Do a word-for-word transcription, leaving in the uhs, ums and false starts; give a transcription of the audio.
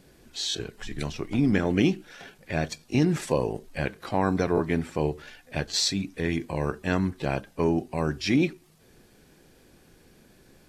six. You can also email me at info at carm dot org, info at C A R M dot O R G.